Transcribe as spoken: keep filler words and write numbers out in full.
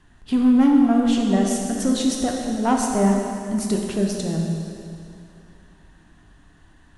He remained motionless until she stepped from the last stair and stood close to him.